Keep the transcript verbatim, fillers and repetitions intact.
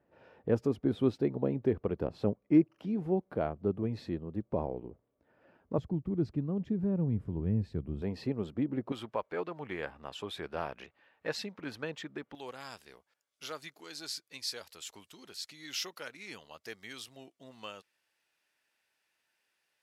Estas pessoas têm uma interpretação equivocada do ensino de Paulo. Nas culturas que não tiveram influência dos ensinos bíblicos, o papel da mulher na sociedade é simplesmente deplorável. Já vi coisas em certas culturas que chocariam até mesmo uma